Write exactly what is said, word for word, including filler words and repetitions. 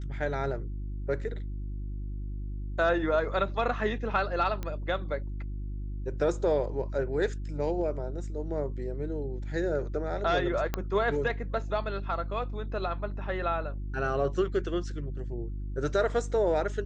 بحي العلم، فاكر؟ ايوه ايوه، انا في مره حييت الح- العالم جنبك. انت يا اسطى وقفت اللي هو مع الناس اللي هم بيعملوا تحيه قدام العلم ولا ايوه مسكت كنت واقف الميكروفون؟ ساكت بس بعمل الحركات وانت اللي عمال تحيي العالم. انا على طول كنت بمسك الميكروفون. انت تعرف يا اسطى، عارف